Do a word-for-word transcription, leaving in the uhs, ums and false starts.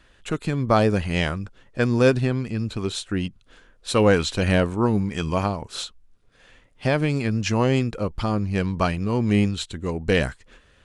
took him by the hand, and led him into the street, so as to have room in the house. Having enjoined upon him by no means to go back,